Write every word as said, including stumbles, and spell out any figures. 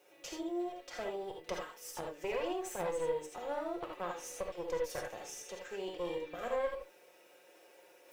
Teeny tiny dots of varying sizes all across the painted surface to create a modern